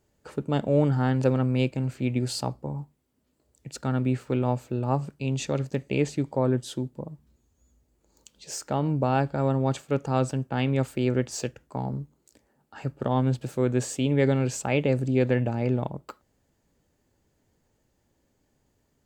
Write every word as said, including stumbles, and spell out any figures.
With my own hands, I'm gonna make and feed you supper. It's gonna be full of love. Ain't sure if the taste you call it super. Just come back. I wanna watch for a thousand times your favorite sitcom. I promise before this scene, we're gonna recite every other dialogue.